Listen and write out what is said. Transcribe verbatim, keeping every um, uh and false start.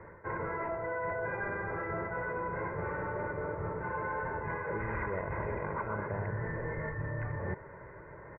Yeah, not bad.